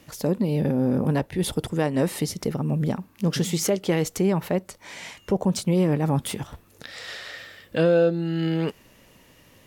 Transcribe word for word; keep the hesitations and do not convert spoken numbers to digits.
personnes et euh, on a pu se retrouver à neuf et c'était vraiment bien. Donc je suis celle qui est restée en fait pour continuer euh, l'aventure. Euh...